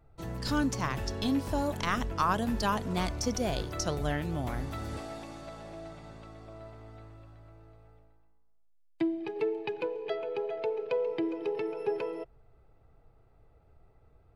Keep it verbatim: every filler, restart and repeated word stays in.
Contact info at autumn dot net today to learn more.